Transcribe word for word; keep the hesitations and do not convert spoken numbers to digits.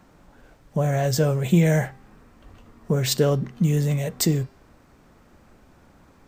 Whereas over here, we're still using it to